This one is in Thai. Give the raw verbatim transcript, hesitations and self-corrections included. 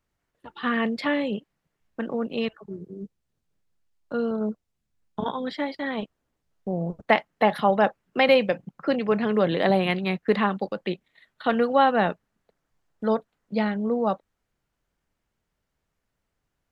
สะพานใช่ มันโอนเอ็น โอ้โฮ เออ อ๋อ ๆ ใช่ ๆ โอ้โฮ แต่ แต่เขาแบบไม่ได้แบบขึ้นอยู่บนทางด่วน หรืออะไรอย่างงั้นไง คือทางปกติ เขานึกว่าแบบรถยางรั่ว